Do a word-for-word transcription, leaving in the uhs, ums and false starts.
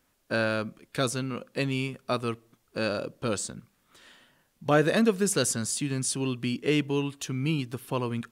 uh, cousin or any other uh, person. By the end of this lesson, students will be able to meet the following